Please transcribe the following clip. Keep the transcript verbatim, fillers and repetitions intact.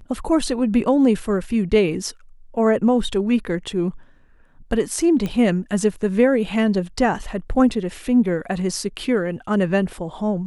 Of course it would be only for a few days, or at most a week or two, but it seemed to him as if the very hand of death had pointed a finger at his secure and uneventful home.